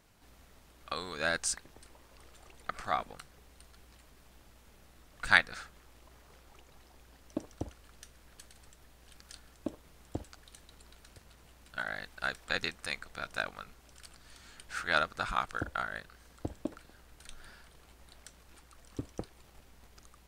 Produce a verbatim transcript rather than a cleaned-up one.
Oh, that's a problem. Kind of. Alright, I, I did think about that one. Forgot about the hopper. Alright.